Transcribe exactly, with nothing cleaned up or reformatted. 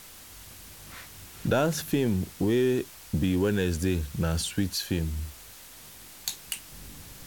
Dat film wey be Wednesday na sweet film.